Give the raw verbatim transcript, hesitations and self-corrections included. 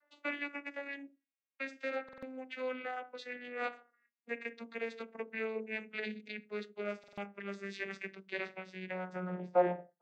Ayúdame, pues te da mucho la posibilidad de que tú crees tu propio gameplay y pues puedas tomar las decisiones que tú quieras conseguir avanzando en la historia.